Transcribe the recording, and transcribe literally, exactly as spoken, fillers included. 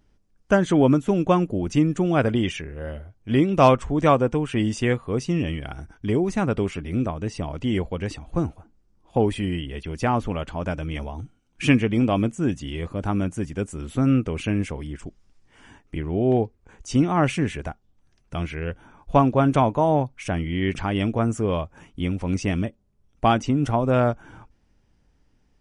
但是我们纵观古今中外的历史，领导除掉的都是一些核心人员，留下的都是领导的小弟或者小混混，后续也就加速了朝代的灭亡，甚至领导们自己和他们自己的子孙都身首异处。比如秦二世时代，当时宦官赵高善于察言观色，迎逢献媚，把秦朝的